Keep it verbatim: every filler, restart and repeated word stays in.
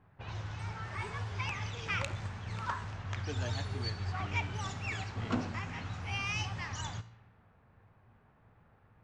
Because I have to wear this.